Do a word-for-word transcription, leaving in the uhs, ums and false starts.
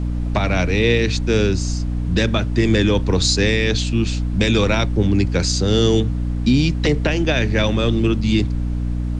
parar arestas, debater melhor processos, melhorar a comunicação e tentar engajar o maior número de